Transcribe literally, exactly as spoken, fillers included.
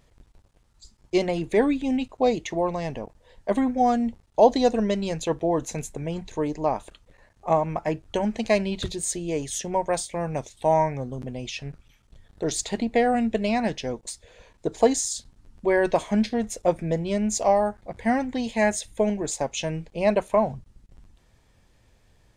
in a very unique way to Orlando. Everyone, all the other minions are bored since the main three left. Um, I don't think I needed to see a sumo wrestler in a thong illumination. There's teddy bear and banana jokes. The place where the hundreds of minions are apparently has phone reception and a phone.